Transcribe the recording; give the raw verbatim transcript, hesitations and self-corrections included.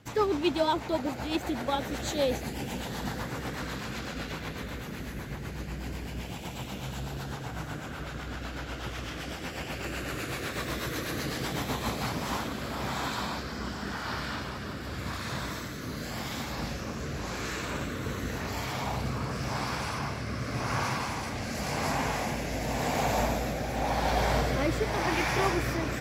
Кто вот видел автобус двести двадцать шесть?